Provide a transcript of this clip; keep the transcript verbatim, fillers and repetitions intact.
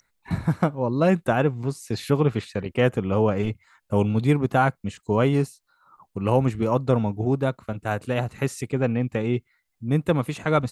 والله انت عارف، بص الشغل في الشركات اللي هو ايه، لو المدير بتاعك مش كويس واللي هو مش بيقدر مجهودك، فانت هتلاقي هتحس كده ان انت ايه، ان انت مفيش حاجة